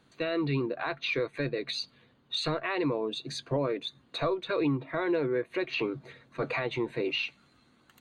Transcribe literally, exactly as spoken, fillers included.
Understanding the actual physics, some animals exploit total internal reflection for catching fish.